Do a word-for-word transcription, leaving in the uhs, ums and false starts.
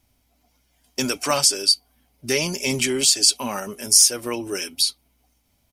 In the process, Dane injures his arm and several ribs.